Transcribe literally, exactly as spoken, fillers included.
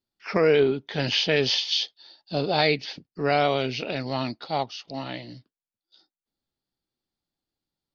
Crew consists of eight rowers and one coxswain.